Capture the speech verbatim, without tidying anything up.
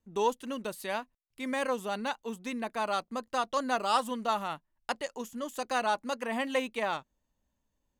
ਦੋਸਤ ਨੂੰ ਦੱਸਿਆ ਕਿ ਮੈਂ ਰੋਜ਼ਾਨਾ ਉਸ ਦੀ ਨਕਾਰਾਤਮਕਤਾ ਤੋਂ ਨਾਰਾਜ਼ ਹੁੰਦਾ ਹਾਂ ਅਤੇ ਉਸ ਨੂੰ ਸਕਾਰਾਤਮਕ ਰਹਿਣ ਲਈ ਕਿਹਾ।